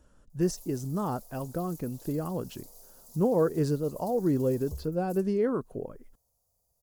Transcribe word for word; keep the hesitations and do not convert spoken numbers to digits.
This is not Algonquin theology, nor is it at all related to that of the Iroquois.